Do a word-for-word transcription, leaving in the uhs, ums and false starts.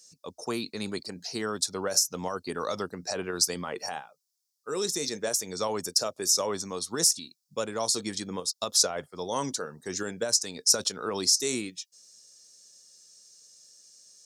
equate, anybody compare to the rest of the market or other competitors they might have. Early stage investing is always the toughest, always the most risky, but it also gives you the most upside for the long term because you're investing at such an early stage.